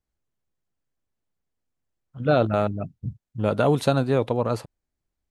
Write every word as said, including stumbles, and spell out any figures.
لا لا لا لا، ده اول سنه دي يعتبر اسهل.